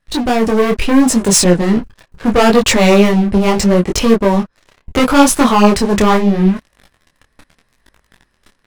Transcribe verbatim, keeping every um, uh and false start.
By the reappearance of the servant, who brought a tray and began to lay the table, they crossed the hall to the drawing-room.